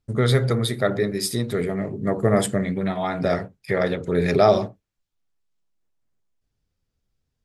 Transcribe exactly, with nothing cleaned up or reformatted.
Un concepto musical bien distinto. Yo no, no conozco ninguna banda que vaya por ese lado.